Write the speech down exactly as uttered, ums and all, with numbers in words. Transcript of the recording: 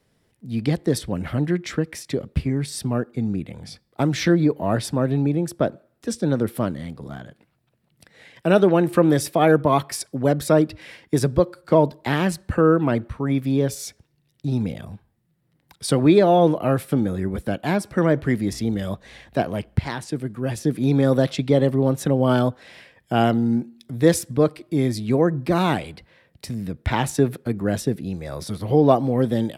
You get this one hundred tricks to appear smart in meetings. I'm sure you are smart in meetings, but just another fun angle at it. Another one from this Firebox website is a book called As Per My Previous Email. So we all are familiar with that. As per my previous email, that like passive-aggressive email that you get every once in a while. Um, this book is your guide to the passive-aggressive emails. There's a whole lot more than